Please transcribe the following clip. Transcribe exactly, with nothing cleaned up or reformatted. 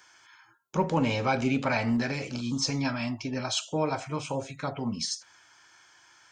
Proponeva di riprendere gli insegnamenti della scuola filosofica tomista.